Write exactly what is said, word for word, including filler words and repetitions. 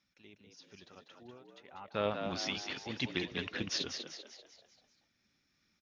Lebens für Literatur, Theater, Musik und die bildenden Künste.